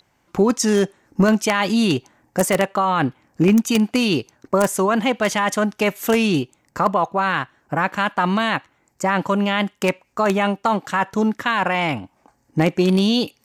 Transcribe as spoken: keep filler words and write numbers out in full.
ผู้จือเมืองจาอี้เกษตรกรลินจินตี้เปิดสวนให้ประชาชนเก็บฟรีเขาบอกว่าราคาต่ำมากจ้างคนงานเก็บก็ยังต้องขาดทุนค่าแรงในปีนี้